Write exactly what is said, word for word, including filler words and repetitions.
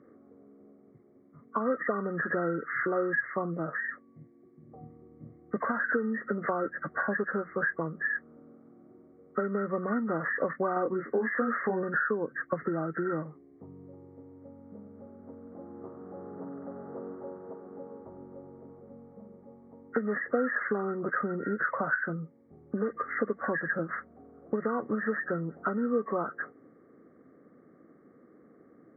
Our examen today flows from this. The questions invite a positive response. They may remind us of where we've also fallen short of the ideal. In the space flowing between each question, look for the positive, without resisting any regret.